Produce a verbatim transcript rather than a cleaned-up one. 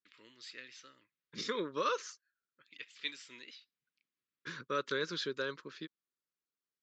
Bro, muss ich ehrlich sagen. Oh, was? Jetzt findest du nicht? Warte, jetzt muss ich mit deinem Profil.